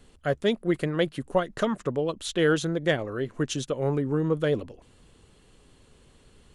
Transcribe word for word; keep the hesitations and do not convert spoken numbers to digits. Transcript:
I think we can make you quite comfortable upstairs in the gallery, which is the only room available.